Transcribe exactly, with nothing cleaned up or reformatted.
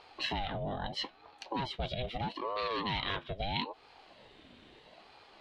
Trial Awards. This was introduced after that.